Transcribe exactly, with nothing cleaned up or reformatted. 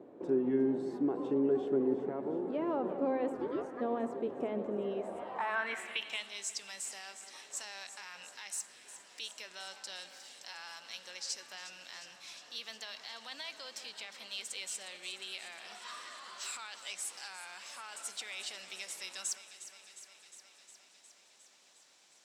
To use much English when you travel? Yeah, of course. No one speaks Cantonese. I only speak Cantonese to myself, so um, I speak a lot of um, English to them. And even though uh, when I go to Japanese, it's a really uh, hard, uh, hard situation because they don't speak.